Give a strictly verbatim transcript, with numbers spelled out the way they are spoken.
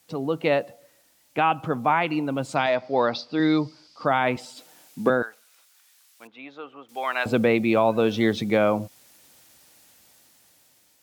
to look at God providing the Messiah for us through Christ's birth. When Jesus was born as a baby all those years ago,